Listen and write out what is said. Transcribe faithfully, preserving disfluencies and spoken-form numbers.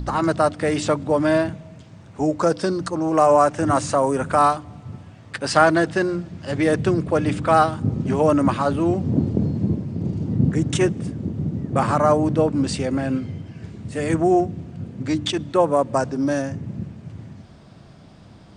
ዓመታት ከይሰጎመ ሁከትን ቅሉላዋትን አሳዊርካ ቅሳነትን አብየትን ቆሊፍካ ይሆን መሐዙ ግጭት ባህራው ዶብ መስየመን ዘይቡ ግጭት ዶብ አባድመ